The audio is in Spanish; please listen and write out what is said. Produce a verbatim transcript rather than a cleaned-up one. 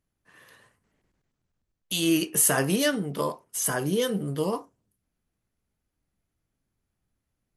Y sabiendo, sabiendo